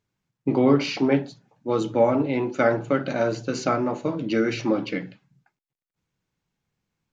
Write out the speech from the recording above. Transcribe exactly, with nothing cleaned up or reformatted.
Goldschmidt was born in Frankfurt as the son of a Jewish merchant.